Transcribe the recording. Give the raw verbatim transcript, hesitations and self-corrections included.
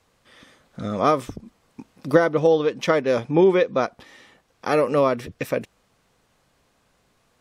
Um, I've grabbed a hold of it and tried to move it, but I don't know I'd, if I'd